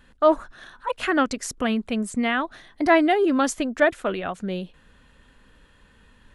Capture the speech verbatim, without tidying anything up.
Oh, I cannot explain things now, and I know you must think dreadfully of me.